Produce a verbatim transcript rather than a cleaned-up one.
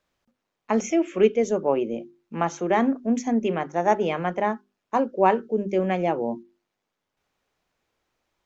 El seu fruit és ovoide, mesurant un centímetre de diàmetre, el qual conté una llavor.